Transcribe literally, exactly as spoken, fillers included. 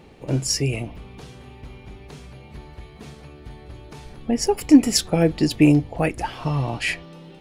when seeing. It's often described as being quite harsh,